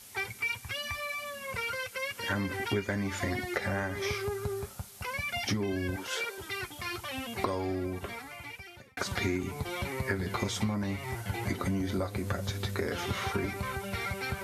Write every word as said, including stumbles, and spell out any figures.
And with anything, cash, jewels, gold, X P, if it costs money, you can use Lucky Patcher to get it for free.